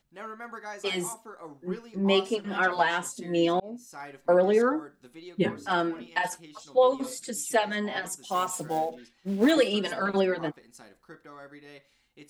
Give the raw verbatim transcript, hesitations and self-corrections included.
Now remember, guys, is I offer a really making awesome our last meal earlier, the video yeah. um, as close to seven as possible, really even earlier than inside of crypto every day. It's